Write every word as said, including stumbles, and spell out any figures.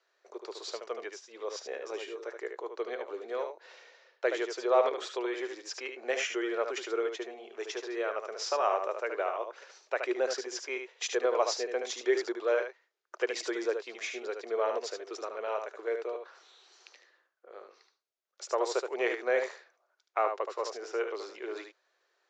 jako to, co jsem v tom dětství vlastně zažil, tak jako to mě ovlivnilo. Takže co děláme u stolu je, že vždycky, než dojde na tu čtvrtovečerní večeři a na ten salát a tak dál, tak jednak si vždycky čteme vlastně ten příběh z Bible, který stojí za tím vším, za těmi Vánocemi. To znamená takové to, stalo se v o něch dnech a pak vlastně se